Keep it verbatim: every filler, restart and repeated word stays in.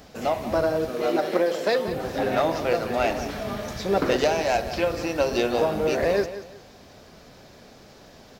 No, para la presencia. El nombre no es. Es una presencia. Ya en acción sí nos dio un poquito.